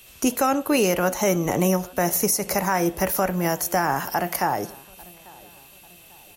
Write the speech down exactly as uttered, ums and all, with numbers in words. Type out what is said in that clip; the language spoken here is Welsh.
Digon gwir fod hyn yn eilbeth i sicrhau perfformiad da ar y cae.